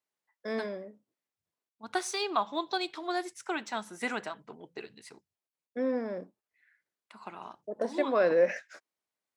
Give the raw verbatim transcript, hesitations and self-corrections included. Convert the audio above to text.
なうん。私今ほんとに友達作るチャンスゼロじゃんと思ってるんですよ。うん。だから、どう私もやで。